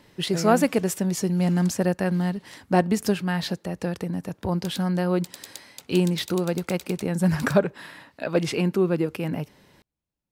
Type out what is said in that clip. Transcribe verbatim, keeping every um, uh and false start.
Szóval azért kérdeztem vissza, hogy miért nem szereted, mert bár biztos más a te történeted pontosan, de hogy én is túl vagyok egy-két ilyen zenekar, vagyis én túl vagyok én egy